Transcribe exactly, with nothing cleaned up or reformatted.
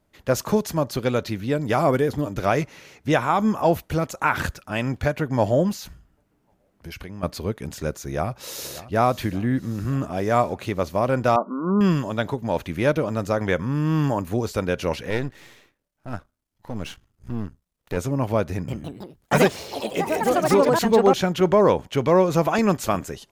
Das kurz mal zu relativieren, ja, aber der ist nur an drei. Wir haben auf Platz acht einen Patrick Mahomes. Wir springen mal zurück ins letzte Jahr. Ja, Tüdelü, mhm, ah ja, okay, was war denn da? Mm, und dann gucken wir auf die Werte und dann sagen wir, mm, und wo ist dann der Josh Allen? Ah, komisch. Hm. Der ist immer noch weit hinten. Also, so, so, Super Bowl stand Joe Burrow. Joe Burrow ist auf einundzwanzig.